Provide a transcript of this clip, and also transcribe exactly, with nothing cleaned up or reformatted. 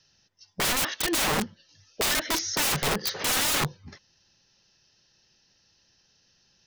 One afternoon, one of his servants fell ill.